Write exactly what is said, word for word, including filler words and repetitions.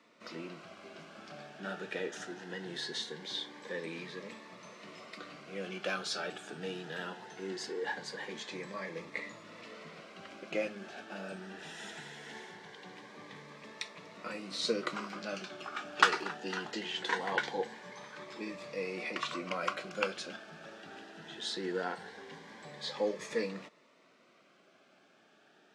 navigate through the menu systems fairly easily. The only downside for me now is it has a H D M I link. Again, um, I circumnavigated the digital output with a H D M I converter. You see that this whole thing